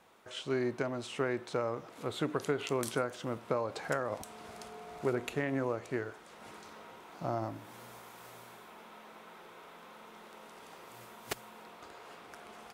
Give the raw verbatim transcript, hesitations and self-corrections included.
Actually demonstrate uh, a superficial injection with Belotero with a cannula here. Um,